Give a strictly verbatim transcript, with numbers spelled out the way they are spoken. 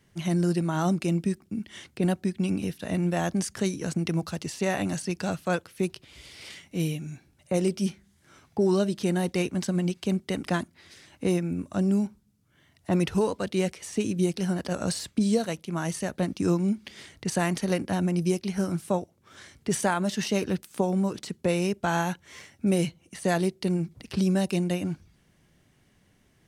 handlede det meget om genbygning, genopbygning efter anden verdenskrig og sådan demokratisering og sikre, at folk fik øh, alle de goder, vi kender i dag, men som man ikke kendte dengang. Øh, og nu er mit håb, og det jeg kan se i virkeligheden, at der også spirer rigtig meget, især blandt de unge designtalenter, at man i virkeligheden får det samme sociale formål tilbage, bare med særligt den klimaagendaen.